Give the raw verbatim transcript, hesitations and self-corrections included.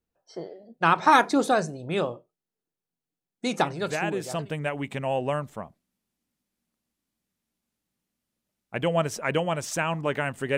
是，哪怕就算是你没有，你涨停就出了。That is something that we can all learn from. I don't want to. I don't want to sound like I'm forgetting